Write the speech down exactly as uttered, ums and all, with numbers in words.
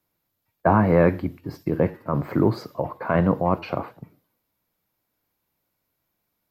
Daher gibt es direkt am Fluss auch keine Ortschaften.